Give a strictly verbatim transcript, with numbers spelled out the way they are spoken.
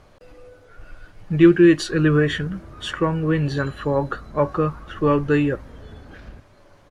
Due to its elevation, strong winds and fog occur throughout the year.